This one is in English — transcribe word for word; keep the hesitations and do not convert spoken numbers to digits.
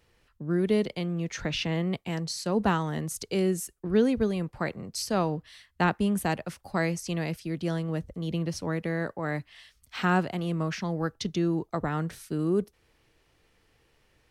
rooted in nutrition and so balanced is really, really important. So that being said, of course, you know, if you're dealing with an eating disorder or have any emotional work to do around food,